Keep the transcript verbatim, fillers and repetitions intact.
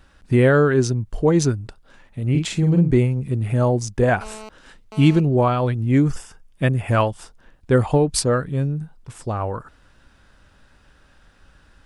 The air is empoisoned, and each human being inhales death. Even while in youth and health, their hopes are in the flower.